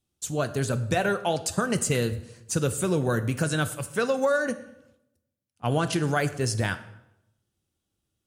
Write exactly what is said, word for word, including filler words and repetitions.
Guess what? There's a better alternative to the filler word, because in a, a filler word, I want you to write this down.